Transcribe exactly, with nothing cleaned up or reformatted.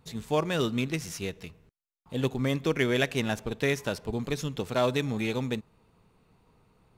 Informe dos mil diecisiete. El documento revela que en las protestas por un presunto fraude murieron